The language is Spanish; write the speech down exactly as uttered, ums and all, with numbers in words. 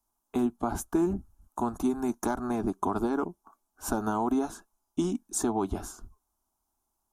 El pastel contiene carne de cordero, zanahorias y cebollas.